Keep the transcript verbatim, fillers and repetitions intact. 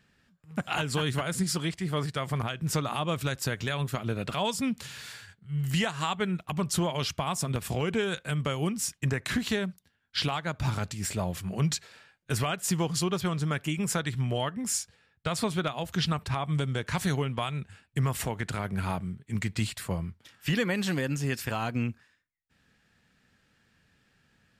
Also ich weiß nicht so richtig, was ich davon halten soll, aber vielleicht zur Erklärung für alle da draußen. Wir haben ab und zu aus Spaß an der Freude ähm, bei uns in der Küche Schlagerparadies laufen. Und es war jetzt die Woche so, dass wir uns immer gegenseitig morgens das, was wir da aufgeschnappt haben, wenn wir Kaffee holen waren, immer vorgetragen haben in Gedichtform. Viele Menschen werden sich jetzt fragen,